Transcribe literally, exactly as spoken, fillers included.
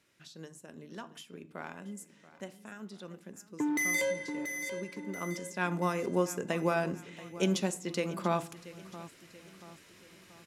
fashion and certainly luxury brands, they're founded on the principles of craftsmanship. So we couldn't understand why it was that they weren't interested in craft